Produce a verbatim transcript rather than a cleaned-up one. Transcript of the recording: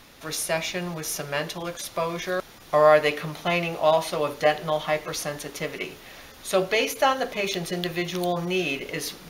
recession with some mental exposure, or are they complaining also of dental hypersensitivity? So based on the patient's individual need is